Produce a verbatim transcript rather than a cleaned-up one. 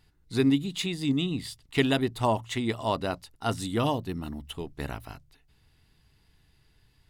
زندگی چیزی نیست که لب طاقچه عادت از یاد من و تو برود.